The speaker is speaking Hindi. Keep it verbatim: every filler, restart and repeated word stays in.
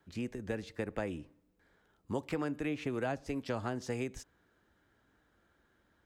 जीत दर्ज कर पाई। मुख्यमंत्री शिवराज सिंह चौहान सहित